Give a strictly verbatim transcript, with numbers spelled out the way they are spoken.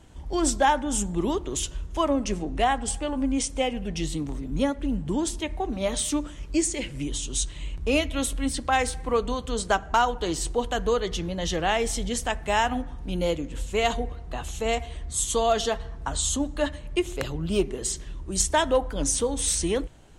Os dados brutos foram divulgados pelo Ministério do Desenvolvimento, Indústria, Comércio e Serviços. Entre os principais produtos da pauta exportadora de Minas Gerais se destacaram minério de ferro, café, soja, açúcar e ferro-ligas. O estado alcançou cento